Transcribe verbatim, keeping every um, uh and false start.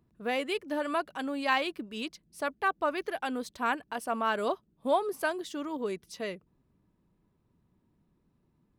वैदिक धर्मक अनुयायीक बीच सबटा पवित्र अनुष्ठान आ समारोह होम सङ्ग शुरू होइत छै।